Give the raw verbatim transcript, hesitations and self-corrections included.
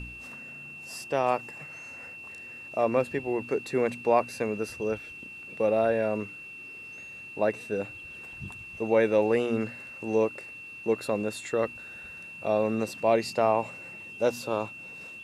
stock. Uh, most people would put two inch blocks in with this lift, but I um, like the the way the lean look looks on this truck, uh, on this body style. That's uh,